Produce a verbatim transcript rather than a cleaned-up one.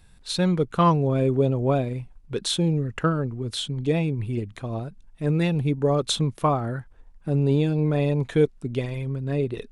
Simba Kongwe went away, but soon returned with some game he had caught, and then he brought some fire, and the young man cooked the game and ate it.